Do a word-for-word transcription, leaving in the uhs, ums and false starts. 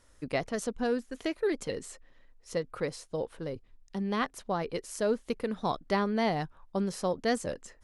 you get, I suppose, the thicker it is, said Chris thoughtfully. And that's why it's so thick and hot down there on the salt desert.